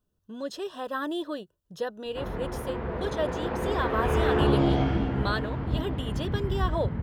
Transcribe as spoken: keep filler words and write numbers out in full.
मुझे हैरानी हुई जब मेरे फ्रिज से कुछ अजीब सी आवाजें आने लगीं, मानो यह डीजे बन गया हो।